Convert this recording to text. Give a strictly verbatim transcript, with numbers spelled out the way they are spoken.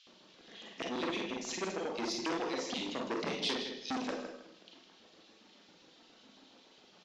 And living in Singapore is no escape from the tension either.